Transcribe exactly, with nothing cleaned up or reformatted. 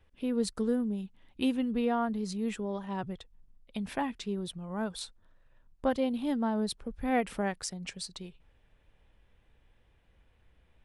He was gloomy, even beyond his usual habit. In fact, he was morose. But in him I was prepared for eccentricity.